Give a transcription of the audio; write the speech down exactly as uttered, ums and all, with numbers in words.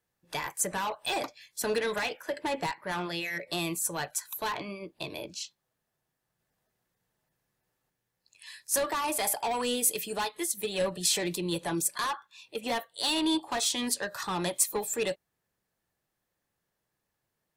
that's about it. So I'm going to right click my background layer and select flatten image. So guys, as always, if you like this video, be sure to give me a thumbs up. If you have any questions or comments, feel free to